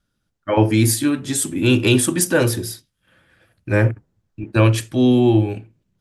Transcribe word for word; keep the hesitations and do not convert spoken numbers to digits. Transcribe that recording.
ao vício de, sub- em, em substâncias, né? Então, tipo.